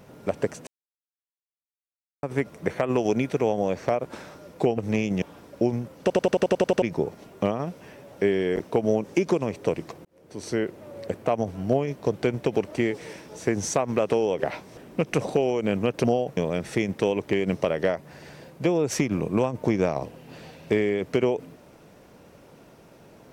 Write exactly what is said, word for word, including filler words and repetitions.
Las textiles, de dejarlo bonito, lo vamos a dejar con los niños. Un tópico, ¿ah? eh, como un ícono histórico. Entonces, estamos muy contentos porque se ensambla todo acá. Nuestros jóvenes, nuestros, en fin, todos los que vienen para acá, debo decirlo, lo han cuidado. Eh, pero